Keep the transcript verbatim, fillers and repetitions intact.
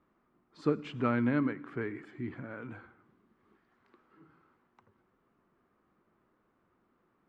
Such dynamic faith he had.